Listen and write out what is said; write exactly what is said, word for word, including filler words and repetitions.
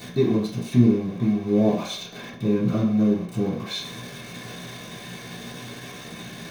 It was the feeling of being lost in an unknown forest.